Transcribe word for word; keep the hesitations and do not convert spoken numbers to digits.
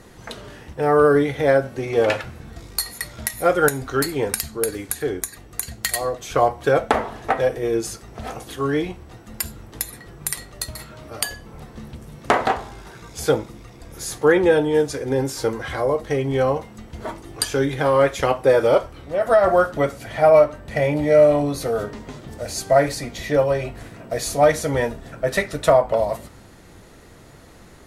And I already had the uh, other ingredients ready too. All chopped up. That is three, uh, some spring onions, and then some jalapeno. I'll show you how I chop that up. Whenever I work with jalapenos or a spicy chili, I slice them in. I take the top off.